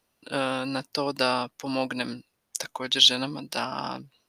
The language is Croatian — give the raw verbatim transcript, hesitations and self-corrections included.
na to da pomognem također ženama da